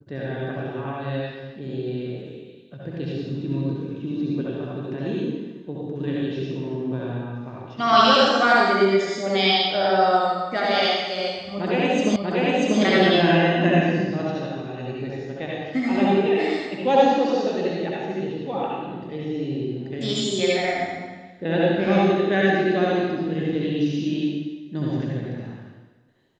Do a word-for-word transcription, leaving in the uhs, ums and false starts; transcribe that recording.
poter parlare e perché si sono sentiti molto più chiusi in quella facoltà lì, oppure riesci comunque a farci? No, io ho trovato delle persone uh, più aperte, molto magari, magari si può parlare di questo, perché alla fine è quasi fossero delle piazze virtuali, crisi, crisi. Sì, sì, è vero. Però le piazze virtuali tu preferisci non frequentare.